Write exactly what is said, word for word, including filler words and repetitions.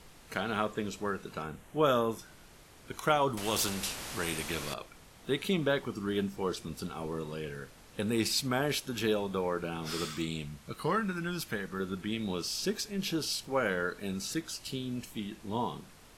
Kind of how things were at the time. Well, the crowd wasn't ready to give up. They came back with reinforcements an hour later, and they smashed the jail door down with a beam. According to the newspaper, the beam was six inches square and sixteen feet long.